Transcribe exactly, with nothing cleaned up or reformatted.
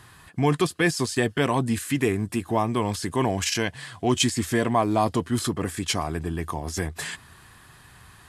Molto spesso si è però diffidenti quando non si conosce o ci si ferma al lato più superficiale delle cose.